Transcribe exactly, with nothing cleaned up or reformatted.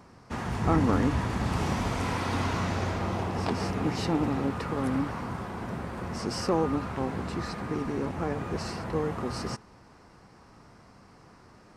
Armory. This is Mershon Auditorium. This is Sullivan Hall, which used to be the Ohio Historical Society.